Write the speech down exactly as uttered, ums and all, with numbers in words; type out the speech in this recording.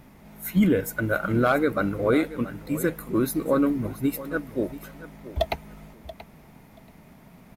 Vieles an der Anlage war neu und in dieser Größenordnung noch nicht erprobt.